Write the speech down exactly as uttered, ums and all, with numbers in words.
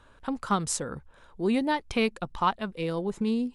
Come, come, sir, will you not take a pot of ale with me?